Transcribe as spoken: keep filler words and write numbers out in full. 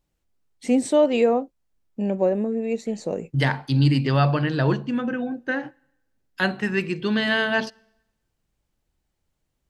Sin sodio, no podemos vivir sin sodio. Ya, y mire, y te voy a poner la última pregunta antes de que tú me hagas